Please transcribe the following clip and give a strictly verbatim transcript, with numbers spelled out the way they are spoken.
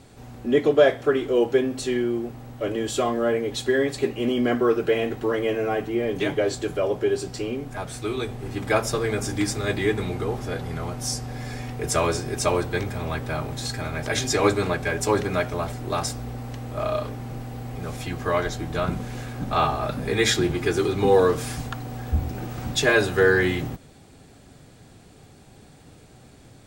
Nickelback pretty open to a new songwriting experience? Can any member of the band bring in an idea and yeah. you guys develop it as a team? Absolutely. If you've got something that's a decent idea, then we'll go with it. You know, it's it's always it's always been kind of like that, which is kind of nice. I shouldn't say always been like that. It's always been like the last last uh, you know few projects we've done uh, initially, because it was more of Chaz very